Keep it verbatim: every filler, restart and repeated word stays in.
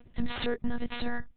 I'm certain of it, sir.